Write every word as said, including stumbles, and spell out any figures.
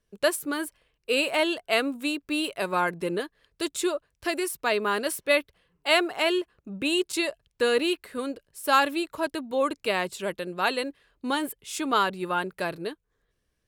تس منٛز A L M V P award دِنہٕ تہٕ چھُ تھٔدِس پیمانَس پٮ۪ٹھ ایم ایل بی چہِ تٲریخ ہُنٛد ساروِی کھۄتہٕ بوٚڑ کیچ رٹن والٮ۪ن منٛز شُمار یِوان کرنہٕ۔